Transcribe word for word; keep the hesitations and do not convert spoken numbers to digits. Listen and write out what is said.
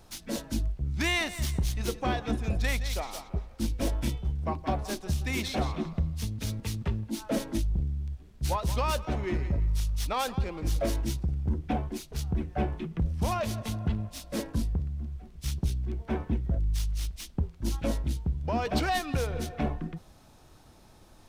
This is a pilot's injection from Upcenter Station. What God creates, none can infect. Fight! Boy, tremble!